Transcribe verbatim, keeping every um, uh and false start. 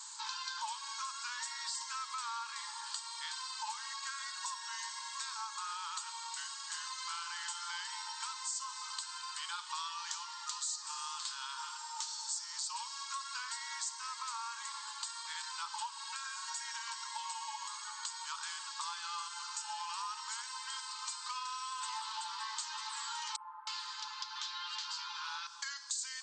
Onko teistä väärin, en oikein opi elämään? Nyt ympärilleni katson, minä paljon tuskaa näen. Siis onko teistä väärin, että onnellinen oon ja en ajan puolaan mennyt mukaan? Yksin